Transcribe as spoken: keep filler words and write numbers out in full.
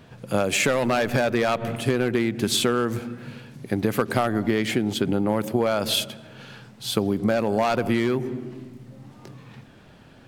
Uh, Cheryl and I have had the opportunity to serve in different congregations in the Northwest, so we've met a lot of you.